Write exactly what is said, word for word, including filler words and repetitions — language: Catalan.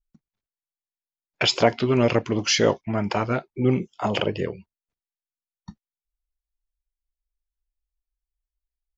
Es tracta d'una reproducció augmentada d'un alt relleu.